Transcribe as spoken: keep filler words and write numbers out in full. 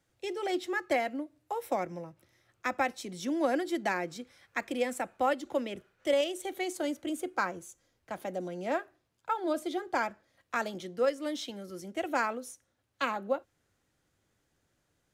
e do leite materno ou fórmula. A partir de um ano de idade, a criança pode comer três refeições principais: café da manhã, almoço e jantar, além de dois lanchinhos nos intervalos, água